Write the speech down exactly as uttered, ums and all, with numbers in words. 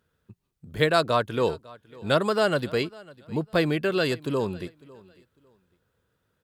భేడాఘాట్ లో నర్మదా నదిపై ముప్పై మీటర్ల ఎత్తులో ఉంది.